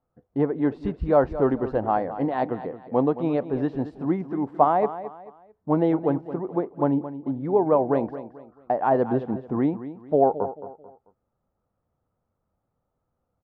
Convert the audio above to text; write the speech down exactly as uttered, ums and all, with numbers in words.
You have, your C T R is thirty percent higher in aggregate. When looking at positions three through five, when they when th when a U R L ranks at either position three, four, or